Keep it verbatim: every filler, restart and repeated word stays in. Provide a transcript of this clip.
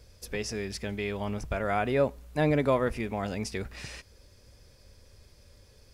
It's basically just going to be one with better audio. I'm going to go over a few more things too.